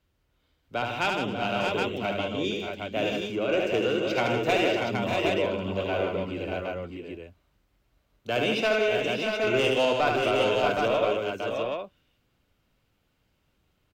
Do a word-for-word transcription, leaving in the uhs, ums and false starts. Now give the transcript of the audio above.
و همون منابع طبیعی در اختیار تعداد کمتری از امن‌های باقی‌مانده قرار می‌گیره. در این شرایط رقابت برای غذا